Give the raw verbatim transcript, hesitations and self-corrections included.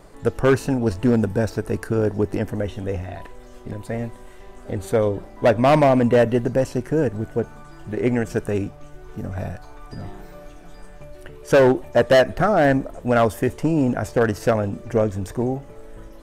the person was doing the best that they could with the information they had. You know what I'm saying? And so, like, my mom and dad did the best they could with what the ignorance that they, you know, had. You know. So at that time, when I was fifteen, I started selling drugs in school.